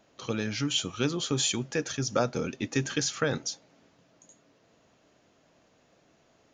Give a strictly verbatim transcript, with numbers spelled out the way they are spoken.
Entre les jeux sur réseaux sociaux Tetris Battle et Tetris Friends.